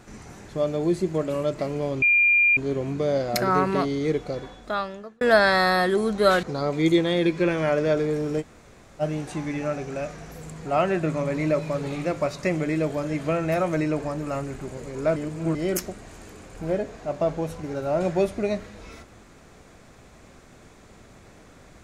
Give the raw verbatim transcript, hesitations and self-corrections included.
So அந்த ஊசி போட்டனால தங்கம் வந்து ரொம்ப அழுதுகிட்டே இருக்காரு. நான் வீடியோனா எடுக்கல, அழுது அழுகுதில்லை, அது இன்ச்சு வீடியோலாம் எடுக்கல. விளாண்டுட்டு இருக்கோம் வெளியில் உட்காந்து. இன்றைக்கி தான் ஃபஸ்ட் டைம் வெளியில் உட்காந்து இவ்வளோ நேரம் வெளியில் உட்காந்து விளாண்டுட்டு இருக்கோம். எல்லோரும் கூடயே இருக்கும். வேறு அப்பா போஸ்ட் கொடுக்குறது, வாங்க போஸ்ட் கொடுங்க.